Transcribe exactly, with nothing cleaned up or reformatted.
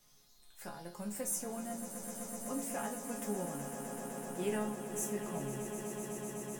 Für alle Konfessionen und für alle Kulturen. Jeder ist willkommen.